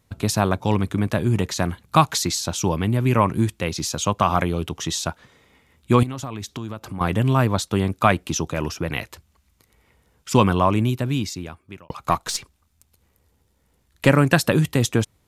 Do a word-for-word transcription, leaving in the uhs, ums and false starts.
Kesällä kolmekymmentäyhdeksän kaksissa Suomen ja Viron yhteisissä sotaharjoituksissa, joihin osallistuivat maiden laivastojen kaikki sukellusveneet. Suomella oli niitä viisi ja Virolla kaksi. Kerroin tästä yhteistyöstä